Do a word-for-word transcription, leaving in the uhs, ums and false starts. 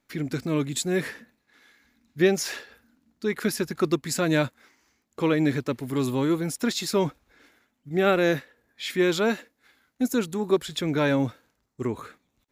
firm technologicznych, więc tutaj kwestia tylko dopisania kolejnych etapów rozwoju, więc treści są w miarę świeże, więc też długo przyciągają ruch.